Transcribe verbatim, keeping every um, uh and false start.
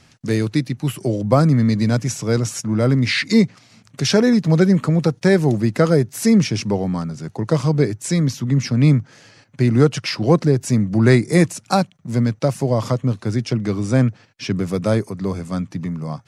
בהיותי טיפוס אורבני ממדינת ישראל הסלולה למשעי, קשה לי להתמודד עם כמות הטבע ובעיקר העצים שיש ברומן הזה. כל כך הרבה עצים מסוגים שונים, פעילויות שקשורות לעצים, בולי עץ, עט ומטאפורה אחת מרכזית של גרזן שבוודאי עוד לא הבנתי במלואה.